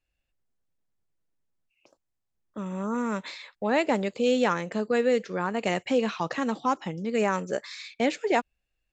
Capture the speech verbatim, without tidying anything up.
啊，我也感觉可以养一棵龟背竹，然后再给它配一个好看的花盆，这个样子。哎，说起来。